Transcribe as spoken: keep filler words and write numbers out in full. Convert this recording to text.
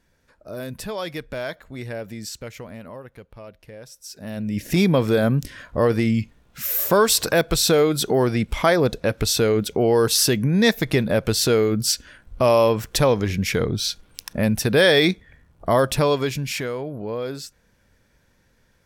Uh, until I get back, we have these special Antarctica podcasts, and the theme of them are the first episodes or the pilot episodes or significant episodes of television shows. And today, our television show was